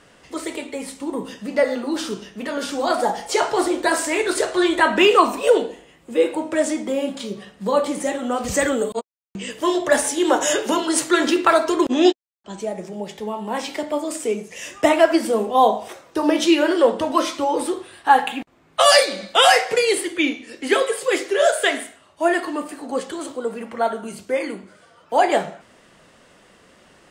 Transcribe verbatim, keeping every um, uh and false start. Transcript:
Você quer ter isso tudo? Vida de luxo, vida luxuosa, se aposentar cedo, se aposentar bem novinho? Vem com o presidente, vote zero nove zero nove. Vamos pra cima, vamos expandir para todo mundo. Rapaziada, eu vou mostrar uma mágica pra vocês. Pega a visão, ó. Tô mediano não, tô gostoso. Aqui. Ai, ai, príncipe, jogue suas tranças. Olha como eu fico gostoso quando eu viro pro lado do espelho. Olha.